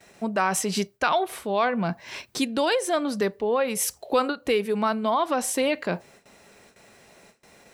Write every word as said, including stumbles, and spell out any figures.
mudasse de tal forma que dois anos depois, quando teve uma nova seca,